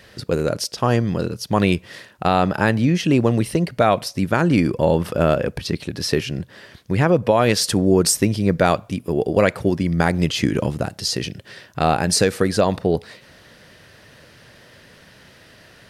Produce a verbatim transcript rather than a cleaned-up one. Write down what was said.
whether that's time, whether that's money. Um, and usually when we think about the value of uh, a particular decision, we have a bias towards thinking about the what I call the magnitude of that decision. Uh, and so, for example,